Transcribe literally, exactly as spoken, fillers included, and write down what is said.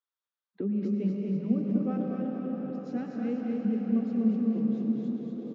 Do hiest tink noait ferwachte dat it sa heech yn dit plas komst.